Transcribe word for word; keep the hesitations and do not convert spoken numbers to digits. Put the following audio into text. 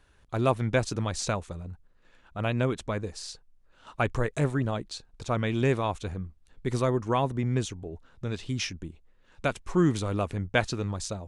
I love him better than myself, Ellen, and I know it by this. I pray every night that I may live after him, because I would rather be miserable than that he should be. That proves I love him better than myself.